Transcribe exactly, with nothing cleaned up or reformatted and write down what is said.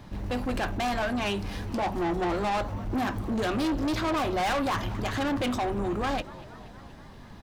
ไปคุยกับแม่แล้วไงบอกหมอหมอรอเนี่ยเหลือไม่ไม่เท่าไหร่แล้วอยากอยากให้มันเป็นของหนูด้วย